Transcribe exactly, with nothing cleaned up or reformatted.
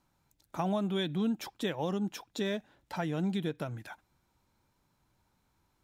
강원도의 눈축제, 얼음축제 다 연기됐답니다.